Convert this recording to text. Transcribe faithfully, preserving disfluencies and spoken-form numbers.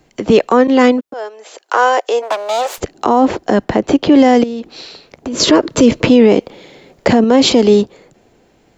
The online firms are in the midst of a particularly disruptive period commercially.